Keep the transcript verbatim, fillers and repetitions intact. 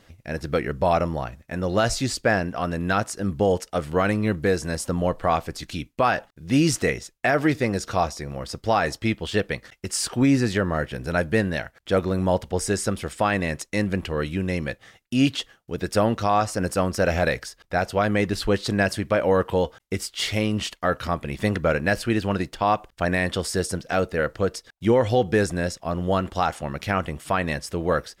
and it's about your bottom line. And the less you spend on the nuts and bolts of running your business, the more profits you keep. But these days, everything is costing more. Supplies, people, shipping. It squeezes your margins. And I've been there, juggling multiple systems for finance, inventory, you name it, each with its own costs and its own set of headaches. That's why I made the switch to NetSuite by Oracle. It's changed our company. Think about it. NetSuite is one of the top financial systems out there. It puts your whole business on one platform, accounting, finance, the works.